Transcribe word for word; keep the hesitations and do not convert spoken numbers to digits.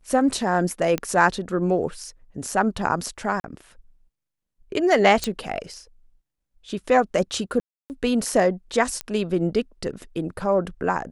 Sometimes they excited remorse, and sometimes triumph. In the latter case, she felt that she could have been so justly vindictive in cold blood